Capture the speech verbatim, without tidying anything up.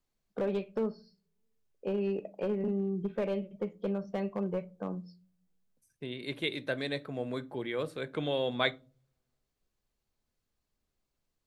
proyectos eh, en diferentes que no sean con Deftones. Sí, es que y también es como muy curioso, es como Mike